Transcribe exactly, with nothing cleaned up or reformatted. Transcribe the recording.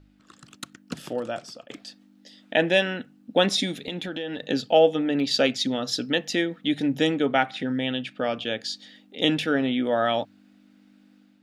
for that site. And then once you've entered in as all the many sites you want to submit to, you can then go back to your Manage Projects, enter in a U R L,